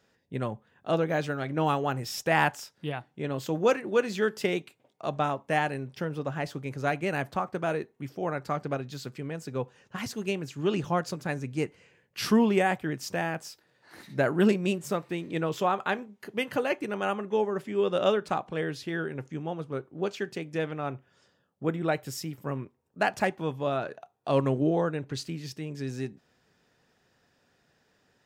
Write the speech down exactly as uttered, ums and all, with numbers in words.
You know, other guys are like, no, I want his stats. Yeah. You know, so what what is your take about that in terms of the high school game? Because, again, I've talked about it before, and I talked about it just a few minutes ago. The high school game, it's really hard sometimes to get truly accurate stats that really mean something. You know, so I'm I'm been collecting them, and I'm going to go over a few of the other top players here in a few moments. But what's your take, Devin, on what do you like to see from that type of uh, an award and prestigious things? Is it